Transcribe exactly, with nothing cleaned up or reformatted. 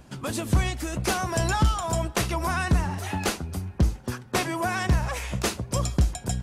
But your friend could come along, I'm thinking why not?